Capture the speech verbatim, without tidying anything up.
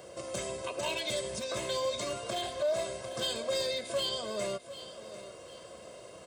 I wanna get to know you better than where you're from.